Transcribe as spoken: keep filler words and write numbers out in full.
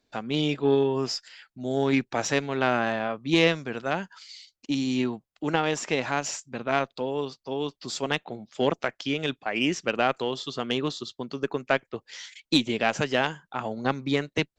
amigos, muy pasémosla bien, ¿verdad? Y una vez que dejas, ¿verdad? Todo, todo tu zona de confort aquí en el país, ¿verdad? Todos tus amigos, tus puntos de contacto, y llegas allá a un ambiente